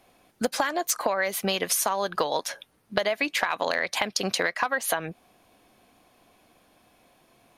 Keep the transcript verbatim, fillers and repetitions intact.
The planet's core is made of solid gold, but every traveler attempting to recover some